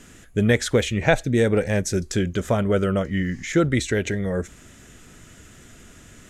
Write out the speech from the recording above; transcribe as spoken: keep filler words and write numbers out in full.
The next question you have to be able to answer to define whether or not you should be stretching or